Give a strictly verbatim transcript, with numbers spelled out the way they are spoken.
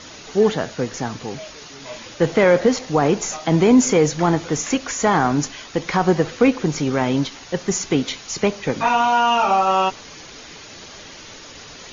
Water, for example. The therapist waits and then says one of the six sounds that cover the frequency range of the speech spectrum.